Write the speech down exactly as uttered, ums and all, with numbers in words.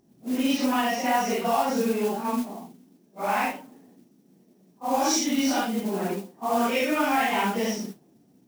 We need to understand that God is where we all come from, right? I want you to do something for me. I want everyone right now, just